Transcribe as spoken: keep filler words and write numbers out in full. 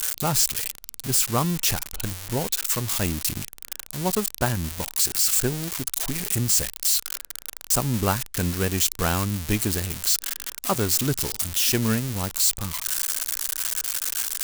Lastly, this rum chap had brought from Haiti a lot of bandboxes filled with queer insects, some black and reddish-brown, big as eggs, others little and shimmering like sparks.